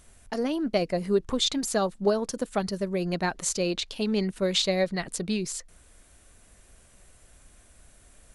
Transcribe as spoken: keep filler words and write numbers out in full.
A lame beggar who had pushed himself well to the front of the ring about the stage came in for a share of Nat's abuse.